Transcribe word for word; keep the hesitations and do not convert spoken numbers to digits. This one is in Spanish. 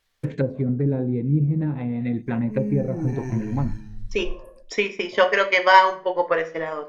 estación del alienígena en el planeta Tierra junto con el humano. Sí, sí, sí, yo creo que va un poco por ese lado.